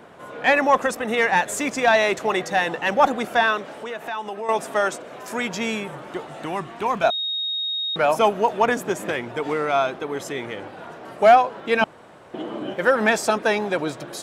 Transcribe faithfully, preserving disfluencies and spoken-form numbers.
Andrew Moore Crispin here at C T I A twenty ten, and what have we found? We have found the world's first three G do door doorbell. So what, what is this thing that we're, uh, that we're seeing here? Well, you know, have you ever missed something that was